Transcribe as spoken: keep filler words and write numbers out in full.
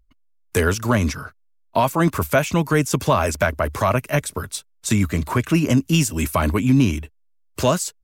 There's Grainger, offering professional-grade supplies backed by product experts so you can quickly and easily find what you need. Plus,